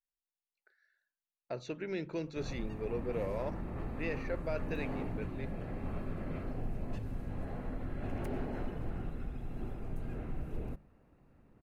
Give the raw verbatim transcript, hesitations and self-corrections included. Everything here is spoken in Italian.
Al suo primo incontro singolo, però, riesce a battere Kimberly.